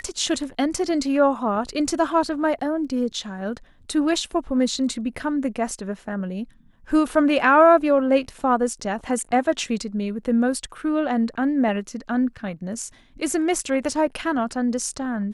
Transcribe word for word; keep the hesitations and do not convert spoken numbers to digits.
it should have entered into your heart, into the heart of my own dear child, to wish for permission to become the guest of a family, who from the hour of your late father's death has ever treated me with the most cruel and unmerited unkindness, is a mystery that I cannot understand.